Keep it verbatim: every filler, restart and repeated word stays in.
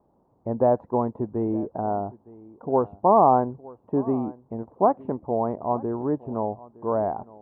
and that's going to be uh, correspond to the inflection point on the original graph.